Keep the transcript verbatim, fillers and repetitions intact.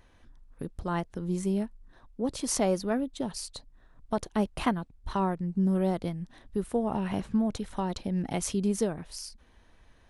replied the vizier. "What you say is very just, but I cannot pardon Noureddin before I have mortified him as he deserves."